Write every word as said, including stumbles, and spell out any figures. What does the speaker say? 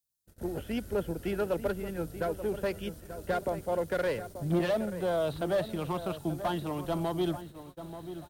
possible sortida del president i del seu séquit cap en fora al carrer. Mirem de saber si els nostres companys de la unitat mòbil